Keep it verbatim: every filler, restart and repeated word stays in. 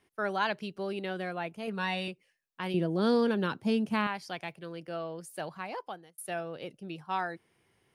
for a lot of people, you know, they're like, hey, my, I need a loan. I'm not paying cash. Like I can only go so high up on this. So it can be hard